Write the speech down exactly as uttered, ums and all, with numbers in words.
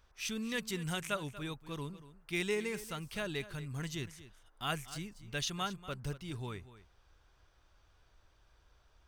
शून्य चिन्हाचा उपयोग करून केलेले संख्यालेखन म्हणजेच आजची दशमान पद्धती होय.